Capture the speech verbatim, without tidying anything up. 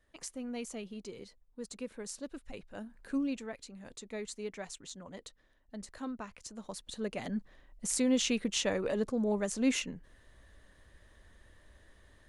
The next thing they say he did was to give her a slip of paper, coolly directing her to go to the address written on it, and to come back to the hospital again as soon as she could show a little more resolution.